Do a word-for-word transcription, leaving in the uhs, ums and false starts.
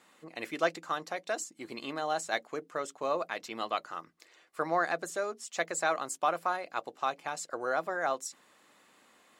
And if you'd like to contact us, you can email us at quidprosquo at gmail dot com. For more episodes, check us out on Spotify, Apple Podcasts, or wherever else